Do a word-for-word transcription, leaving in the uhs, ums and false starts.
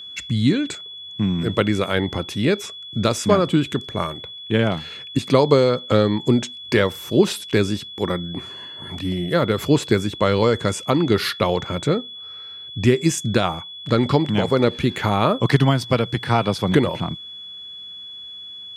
spielt, hm. bei dieser einen Partie jetzt, das war ja. natürlich geplant. Ja, ja. Ich glaube, ähm, und der Frust, der sich, oder die, ja, der Frust, der sich bei Rojakas angestaut hatte, der ist da. Dann kommt ja. auf einer P K. Okay, du meinst bei der P K, das war nicht genau. geplant.